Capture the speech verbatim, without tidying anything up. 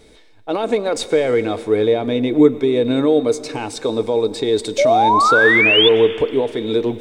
And I think that's fair enough, really. I mean, it would be an enormous task on the volunteers to try and say, you know, well, we'll put you off in little